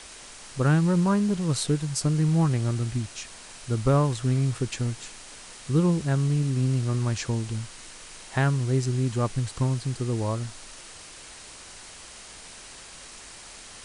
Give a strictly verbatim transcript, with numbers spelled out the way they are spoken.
But I am reminded of a certain Sunday morning on the beach, the bells ringing for church, little Emily leaning on my shoulder, Ham lazily dropping stones into the water.